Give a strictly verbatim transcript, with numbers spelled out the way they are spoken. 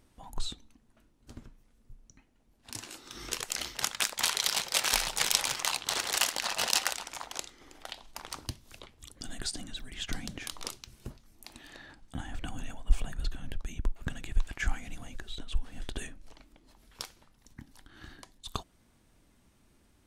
box. The next thing is really strange, and I have no idea what the flavour is going to be, but we're going to give it a try anyway because that's what we have to do. It's called